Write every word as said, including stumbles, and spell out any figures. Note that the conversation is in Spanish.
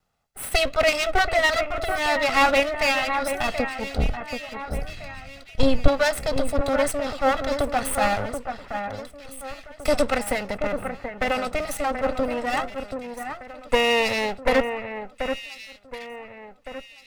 Si, por ejemplo, te dan la oportunidad de viajar veinte años a tu futuro y tú ves que tu futuro es mejor que tu pasado, que tu presente, pero, pero no tienes la oportunidad de... Pero, pero,